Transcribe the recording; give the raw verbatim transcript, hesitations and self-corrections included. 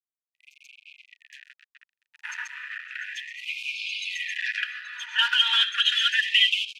Not gonna let much longer, Sandy.